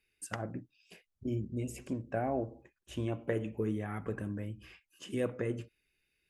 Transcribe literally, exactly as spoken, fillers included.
sabe? E nesse quintal tinha pé de goiaba também, tinha pé de